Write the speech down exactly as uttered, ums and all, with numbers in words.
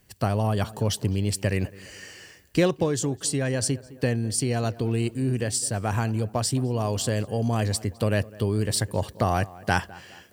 tai laajahkosti ministerin kelpoisuuksia, ja sitten siellä tuli yhdessä vähän jopa sivulauseen omaisesti todettu yhdessä kohtaa, että